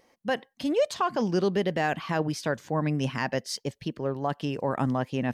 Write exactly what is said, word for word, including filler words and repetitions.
But can you talk a little bit about how we start forming the habits if people are lucky or unlucky enough